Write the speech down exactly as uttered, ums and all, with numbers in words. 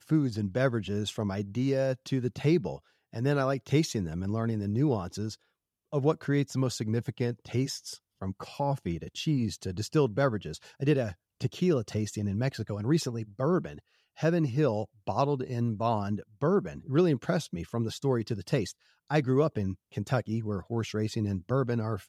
foods and beverages from idea to the table. And then I like tasting them and learning the nuances of what creates the most significant tastes, from coffee to cheese to distilled beverages. I did a tequila tasting in Mexico, and recently bourbon. Heaven Hill bottled in bond bourbon really impressed me from the story to the taste. I grew up in Kentucky, where horse racing and bourbon are